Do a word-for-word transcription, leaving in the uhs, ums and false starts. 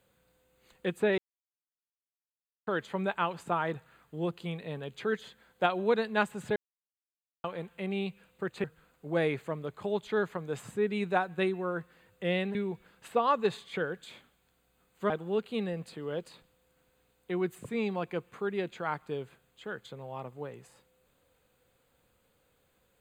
It's a church from the outside looking in, a church that wouldn't necessarily out in any particular way from the culture, from the city that they were in. Who saw this church, from looking into it, it would seem like a pretty attractive church in a lot of ways.